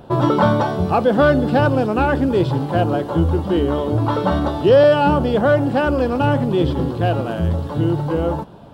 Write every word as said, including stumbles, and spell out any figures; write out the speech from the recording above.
I'll be herding cattle in an air-conditioned Cadillac coupe de ville. Yeah, I'll be herding cattle in an air-conditioned Cadillac coupe de ville.